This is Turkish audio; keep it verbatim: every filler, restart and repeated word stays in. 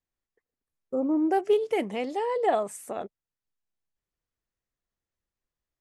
Sonunda bildin. Helal olsun.